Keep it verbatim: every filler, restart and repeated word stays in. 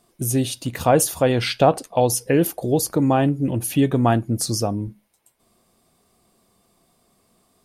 sich die kreisfreie Stadt aus elf Großgemeinden und vier Gemeinden zusammen.